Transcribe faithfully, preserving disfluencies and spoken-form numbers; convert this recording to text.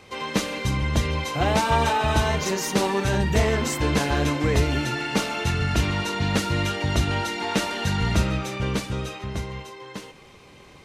I just wanna dance the night away.